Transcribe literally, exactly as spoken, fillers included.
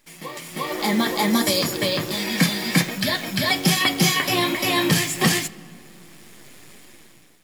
Emma, Emma, baby. Yup, yup, yup.